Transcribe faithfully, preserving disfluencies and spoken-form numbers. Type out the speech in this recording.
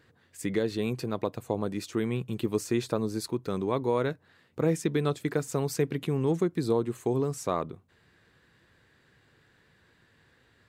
Siga a gente na plataforma de streaming em que você está nos escutando agora para receber notificação sempre que um novo episódio for lançado.